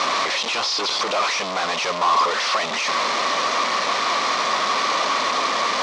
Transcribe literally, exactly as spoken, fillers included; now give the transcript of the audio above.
It's just as production manager Margaret French.